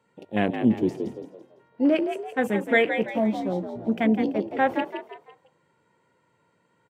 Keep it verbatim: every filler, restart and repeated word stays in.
and interesting. Lex has a great potential and can be a perfect